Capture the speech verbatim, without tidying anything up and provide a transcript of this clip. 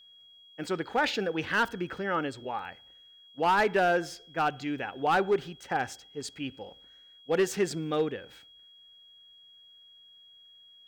And so the question that we have to be clear on is why? Why does God do that? Why would he test his people? What is his motive?